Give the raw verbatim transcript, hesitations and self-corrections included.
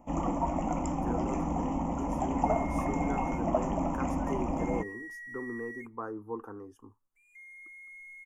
similar to the main Cascade Range dominated by volcanism.